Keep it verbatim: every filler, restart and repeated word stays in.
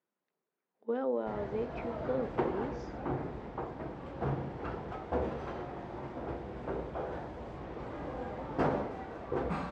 Where were they to go, please?